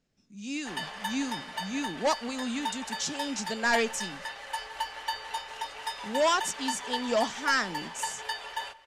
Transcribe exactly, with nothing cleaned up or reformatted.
You, you, you, what will you do to change the narrative? What is in your hands?